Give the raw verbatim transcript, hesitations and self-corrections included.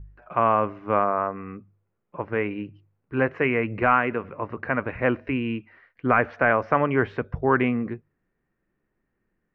of um, of a, let's say, a guide of, of a kind of a healthy lifestyle, someone you're supporting